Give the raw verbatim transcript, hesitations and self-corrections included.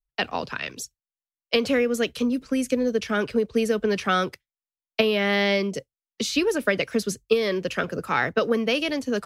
at all times. And Terry was like, can you please get into the trunk? Can we please open the trunk? And she was afraid that Chris was in the trunk of the car. But when they get into the